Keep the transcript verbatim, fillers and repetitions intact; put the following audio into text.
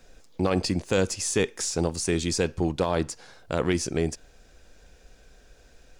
nineteen thirty-six, and obviously, as you said, Paul died uh, recently.